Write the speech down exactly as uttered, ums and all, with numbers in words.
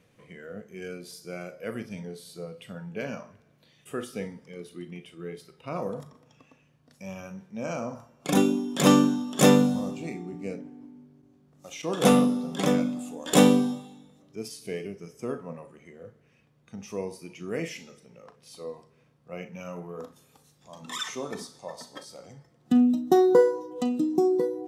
here is that everything is uh, turned down. First thing is we need to raise the power, and now, oh gee, we get a shorter note than we had before. This fader, the third one over here, controls the duration of the note. So right now we're on the shortest possible setting.